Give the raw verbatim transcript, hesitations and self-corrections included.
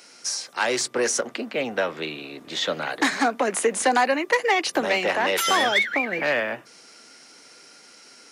A expressão... Quem que ainda vê dicionário? Pode ser dicionário na internet também, na internet, tá? Né? Pode, pode. É.